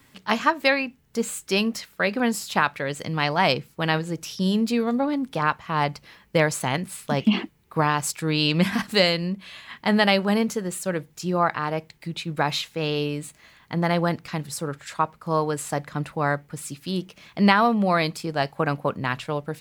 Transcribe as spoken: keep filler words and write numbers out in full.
I have very distinct fragrance chapters in my life. When I was a teen, do you remember when Gap had their scents, like yeah. Grass Dream, Heaven? And then I went into this sort of Dior addict Gucci Rush phase. And then I went kind of sort of tropical with Sud Comptoir Pacifique. And now I'm more into like quote unquote natural perfume.